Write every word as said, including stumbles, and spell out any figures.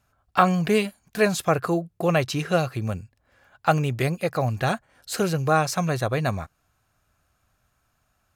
आं बे ट्रेन्सफारखौ गनायथि होआखैमोन। आंनि बेंक एकाउन्टआ सोरजोंबा सामलायजाबाय नामा?